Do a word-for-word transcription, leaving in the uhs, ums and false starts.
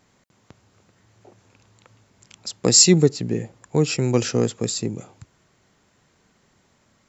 спасибо тебе очень большое спасибо